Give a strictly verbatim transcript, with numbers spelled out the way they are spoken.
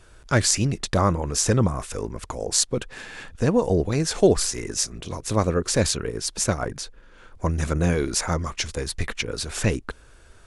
I've seen it done on a cinema film, of course, but there were always horses and lots of other accessories besides. One never knows how much of those pictures are fake.